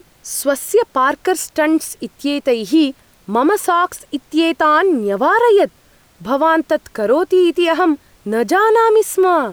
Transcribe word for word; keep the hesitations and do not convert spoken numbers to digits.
स्वस्य Parker stunts इत्येतैः मम साक्स् इत्येतान् न्यवारयत्। भवान् तत् करोति इति अहं न जानामि स्म।